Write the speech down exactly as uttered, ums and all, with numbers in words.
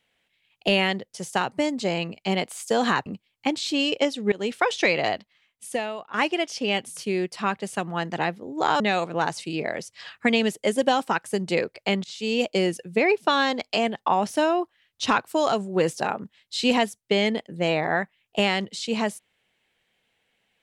and to stop binging, and it's still happening. And she is really frustrated. So I get a chance to talk to someone that I've loved to know over the last few years. Her name is Isabel Foxen-Duke, and she is very fun and also chock full of wisdom. She has been there, and she has